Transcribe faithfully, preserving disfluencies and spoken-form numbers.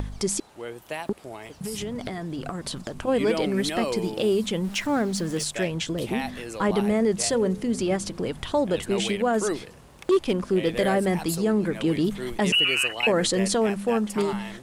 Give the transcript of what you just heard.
to see where at that point vision and the arts of the toilet in respect to the age and charms of this strange lady. I demanded so enthusiastically of Talbot who she was. He concluded that I meant the younger beauty, as of course, and so informed me